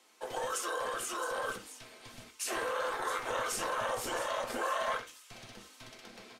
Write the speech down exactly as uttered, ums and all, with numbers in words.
Decisions, tearing myself apart.